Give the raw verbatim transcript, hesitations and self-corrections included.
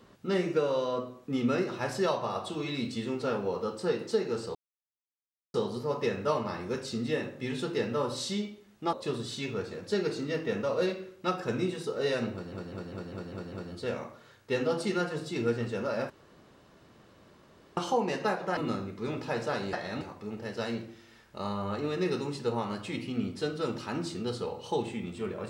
那个你们还是要把注意力集中在我的这这个手手指头点到哪一个琴键，比如说点到 C， 那就是 C 和弦；这个琴键点到 A， 那肯定就是 A M 和弦和弦和弦和弦和弦和弦和弦这样。点到 G 那就是 G 和弦，点到 F。那后面带不带呢？你不用太在意 M， 不用太在意，呃，因为那个东西的话呢，具体你真正弹琴的时候，后续你就了解。